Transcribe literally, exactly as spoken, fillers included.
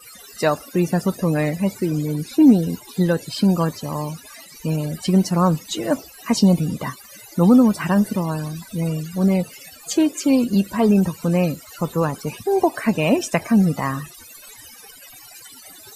직접 의사소통을 할 수 있는 힘이 길러지신 거죠. 예, 지금처럼 쭉 하시면 됩니다. 너무너무 자랑스러워요. 네, 오늘 칠칠이팔 님 덕분에 저도 아주 행복하게 시작합니다.